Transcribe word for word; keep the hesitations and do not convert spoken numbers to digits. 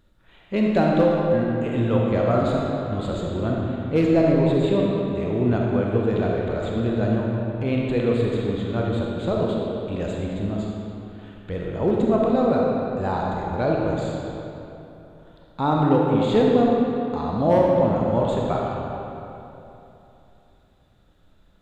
En tanto, en lo que avanza, nos aseguran, es la negociación de un acuerdo de la reparación del daño entre los exfuncionarios acusados y las víctimas. Pero la última palabra la tendrá el juez. AMLO y Sheinbaum, amor con amor se paga.